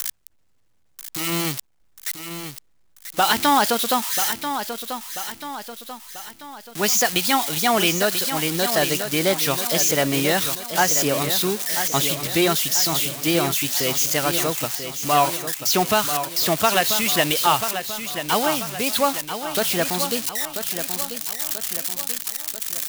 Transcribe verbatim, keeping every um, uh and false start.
Hmm. Hmm. Bah attends, attends, attends, bah attends, attends, attends, bah attends, attends, attends, bah attends, attends. Ouais c'est ça, mais viens, viens on les note, on les note avec des lettres, genre S c'est la meilleure, A c'est en dessous, ensuite B, ensuite C, ensuite D, ensuite et cetera. Tu vois ou pas? Bon alors, si on part, si on part là-dessus, je la mets A. Ah ouais, B toi? Toi tu la penses B? Toi tu la penses B? Toi tu la penses B?